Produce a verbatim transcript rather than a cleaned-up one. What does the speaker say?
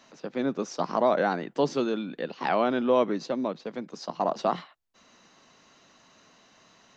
سفينة الصحراء يعني تقصد ال- الحيوان اللي هو بيسمى بسفينة الصحراء، صح؟